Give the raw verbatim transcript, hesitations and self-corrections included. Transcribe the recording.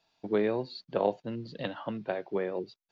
Whales, dolphins, and humpback whales